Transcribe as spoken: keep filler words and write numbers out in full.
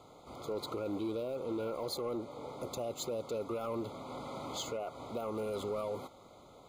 So let's go ahead and do that, and then also attach that uh, ground strap down there as well.